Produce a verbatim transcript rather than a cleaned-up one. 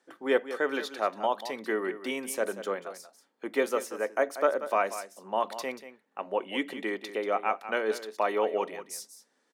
We are privileged to have marketing guru Dean Seddon join us, who gives us his expert advice on marketing and what you can do to get your app noticed by your audience.